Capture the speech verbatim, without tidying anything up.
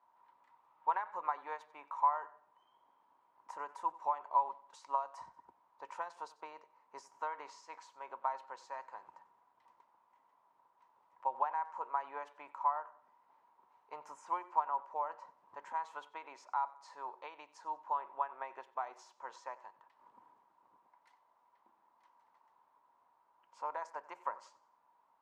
When I put my U S B card to the two point oh slot, the transfer speed is thirty-six megabytes per second. But when I put my U S B card into three point oh port, the transfer speed is up to eighty-two point one megabytes per second. So that's the difference.